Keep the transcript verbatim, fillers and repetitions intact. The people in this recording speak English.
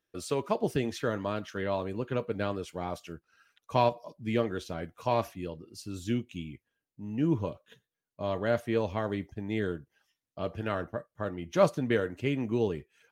So a couple things here on Montreal. I mean, looking up and down this roster, Caw- the younger side, Caulfield, Suzuki, Newhook, uh, Raphael Harvey Pinard, uh, Pinard, pardon me, Justin Barrett, and Caden Gooley.